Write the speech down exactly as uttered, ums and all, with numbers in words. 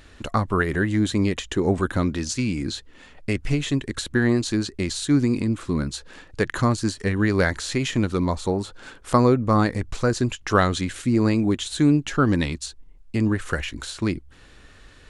operator using it to overcome disease, a patient experiences a soothing influence that causes a relaxation of the muscles, followed by a pleasant, drowsy feeling which soon terminates in refreshing sleep.